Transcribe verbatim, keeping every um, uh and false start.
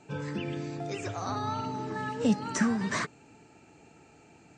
えっと